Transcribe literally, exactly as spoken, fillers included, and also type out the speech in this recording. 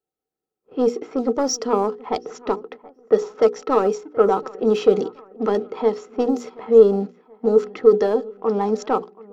His Singapore store had stocked the sex toys products initially, but have since been moved to the online store.